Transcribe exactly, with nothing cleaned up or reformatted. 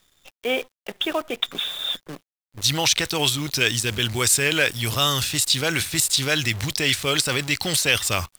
et pyrotechnie. Dimanche quatorze août, Isabelle Boissel, il y aura un festival, le Festival des Bouteilles Folles. Ça va être des concerts, ça.